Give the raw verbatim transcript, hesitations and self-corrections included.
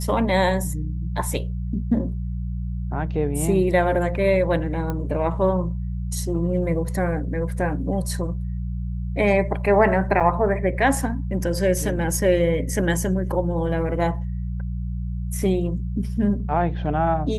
personas, así. Ah, qué bien. Sí, la verdad que, bueno, nada, mi trabajo sí me gusta, me gusta mucho. Eh, porque bueno, trabajo desde casa, entonces se me Sí. hace, se me hace muy cómodo, la verdad. Sí. Ay, suena, Y